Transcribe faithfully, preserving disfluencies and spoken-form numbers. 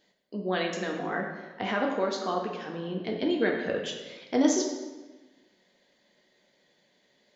Wanting to know more? I have a course called Becoming an Enneagram Coach, and this is